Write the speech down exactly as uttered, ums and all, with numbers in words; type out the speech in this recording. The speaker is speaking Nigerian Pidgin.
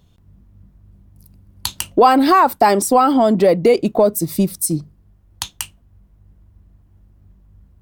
one half times one hundred dey equal to fifty.